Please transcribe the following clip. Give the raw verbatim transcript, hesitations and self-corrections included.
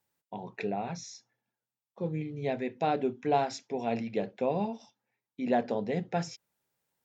En classe, comme il n'y avait pas de place pour Alligator, il attendait patiemment.